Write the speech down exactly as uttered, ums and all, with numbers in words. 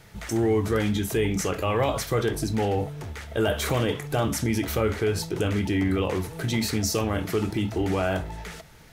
broad range of things. Like our arts project is more electronic dance music focused, but then we do a lot of producing and songwriting for other people where